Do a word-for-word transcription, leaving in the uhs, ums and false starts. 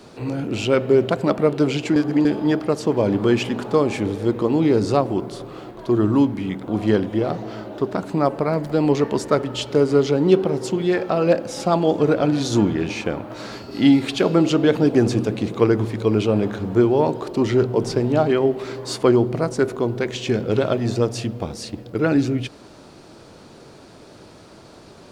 Żeby tak naprawdę w życiu gminy nie pracowali, bo jeśli ktoś wykonuje zawód, który lubi, uwielbia, to tak naprawdę może postawić tezę, że nie pracuje, ale samo realizuje się. I chciałbym, żeby jak najwięcej takich kolegów i koleżanek było, którzy oceniają swoją pracę w kontekście realizacji pasji. Realizujcie